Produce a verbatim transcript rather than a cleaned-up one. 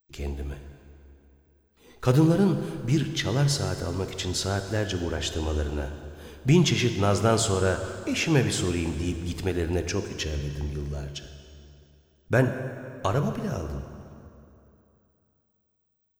kendime. Kadınların bir çalar saat almak için saatlerce uğraştırmalarına, bin çeşit nazdan sonra eşime bir sorayım deyip gitmelerine çok içerledim yıllarca. Ben araba bile aldım.